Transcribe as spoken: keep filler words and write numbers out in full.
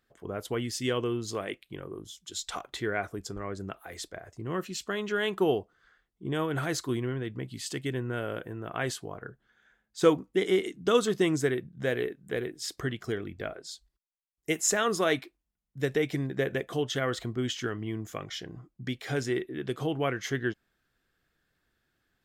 Well, that's why you see all those, like, you know, those just top tier athletes, and they're always in the ice bath, you know, or if you sprained your ankle, you know, in high school, you know, they'd make you stick it in the, in the ice water. So it, it, those are things that it, that it, that it's pretty clearly does. It sounds like that they can, that, that cold showers can boost your immune function because it, the cold water triggers